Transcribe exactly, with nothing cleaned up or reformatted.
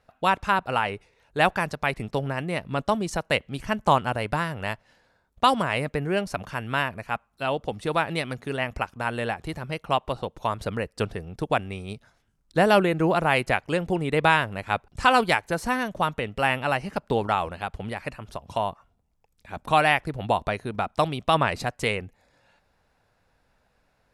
วาดภาพอะไรแล้วการจะไปถึงตรงนั้นเนี่ยมันต้องมีสเต็ปมีขั้นตอนอะไรบ้างนะเป้าหมายเป็นเรื่องสำคัญมากนะครับแล้วผมเชื่อว่าเนี่ยมันคือแรงผลักดันเลยแหละที่ทำให้คล็อปประสบความสำเร็จจนถึงทุกวันนี้และเราเรียนรู้อะไรจากเรื่องพวกนี้ได้บ้างนะครับถ้าเราอยากจะสร้างความเปลี่ยนแปลงอะไรให้กับตัวเรานะครับผมอยากให้ทำสองข้อครับข้อแรกที่ผมบอกไปคือแบบต้องมีเป้าหมายชัดเจน